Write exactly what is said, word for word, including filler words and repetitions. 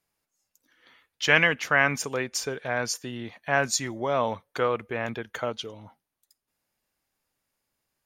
Jenner translates it as the "As You Will" gold-banded cudgel.